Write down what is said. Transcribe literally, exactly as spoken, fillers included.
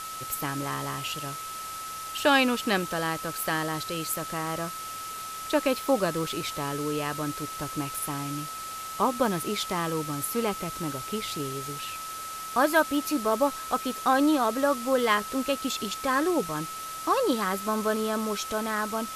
számlálásra. Sajnos nem találtak szállást éjszakára, csak egy fogadós istállójában tudtak megszállni. Abban az istállóban született meg a kis Jézus. Az a pici baba, akit annyi ablakból láttunk egy kis istállóban? Annyi házban van ilyen mostanában.